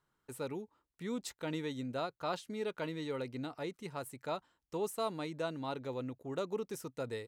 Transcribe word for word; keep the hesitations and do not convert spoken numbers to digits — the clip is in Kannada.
ಹೆಸರು ಪ್ಯೂಛ್ ಕಣಿವೆಯಿಂದ ಕಾಶ್ಮೀರ ಕಣಿವೆಯೊಳಗಿನ ಐತಿಹಾಸಿಕ ತೋಸಾ ಮೈದಾನ್ ಮಾರ್ಗವನ್ನು ಕೂಡ ಗುರುತಿಸುತ್ತದೆ.